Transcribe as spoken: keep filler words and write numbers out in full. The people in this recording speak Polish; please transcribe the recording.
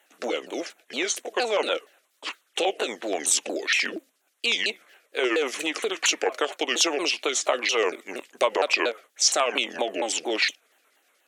błędów jest pokazane, kto ten błąd zgłosił i w niektórych przypadkach podejrzewam, że to jest tak, że badacze sami mogą zgłosić